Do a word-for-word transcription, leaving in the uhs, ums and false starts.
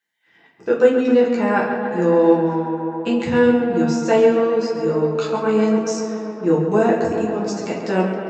But when you look at your income, your sales, your clients, your work that you want to get done,